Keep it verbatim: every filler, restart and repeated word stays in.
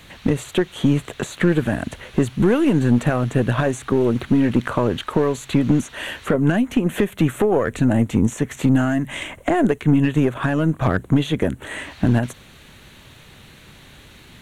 Mister Keith Sturtevant. His brilliant and talented high school and community college choral students from nineteen fifty-four to nineteen sixty-nine, and the community of Highland Park, Michigan. And that's